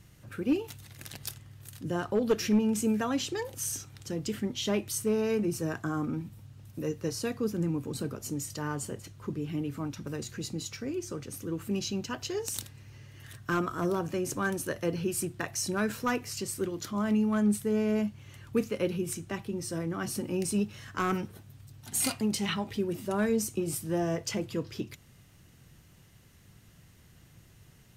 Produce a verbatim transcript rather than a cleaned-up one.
Pretty. The, all the trimmings embellishments, so different shapes there. These are um, the, the circles, and then we've also got some stars that could be handy for on top of those Christmas trees, or just little finishing touches. Um, I love these ones, the adhesive back snowflakes, just little tiny ones there with the adhesive backing, so nice and easy. Um, something to help you with those is the Take Your Pick